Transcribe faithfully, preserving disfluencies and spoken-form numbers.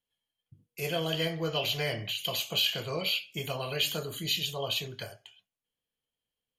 Era la llengua dels nens, dels pescadors i de la resta d'oficis de la ciutat.